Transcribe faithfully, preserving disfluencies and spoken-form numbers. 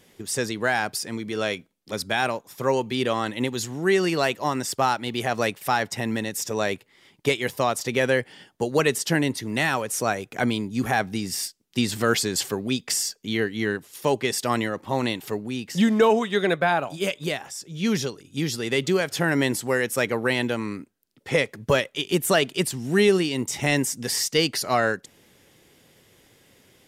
He says he raps, and we'd be like, let's battle, throw a beat on. And it was really like on the spot, maybe have like five, ten minutes to like get your thoughts together. But what it's turned into now, it's like, I mean, you have these these verses for weeks. You're you're focused on your opponent for weeks. You know who you're going to battle. Yeah, yes, usually. Usually. They do have tournaments where it's like a random pick, but it's like, it's really intense. The stakes are